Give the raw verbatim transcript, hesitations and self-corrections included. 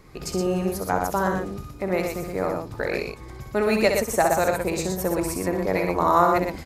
team, so that's fun. It makes me feel great. When we get success out of patients and we see them getting along and